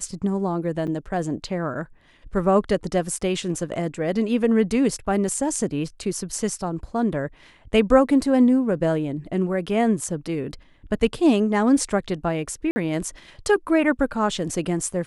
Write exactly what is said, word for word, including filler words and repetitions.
lasted no longer than the present terror, provoked at the devastations of Edred and even reduced by necessity to subsist on plunder, they broke into a new rebellion and were again subdued. But the king, now instructed by experience, took greater precautions against their